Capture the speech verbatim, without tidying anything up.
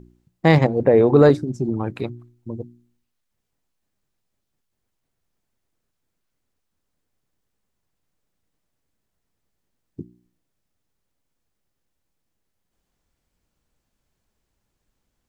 হ্যাঁ হ্যাঁ, ওটাই, ওগুলাই শুনছিলাম আর কি।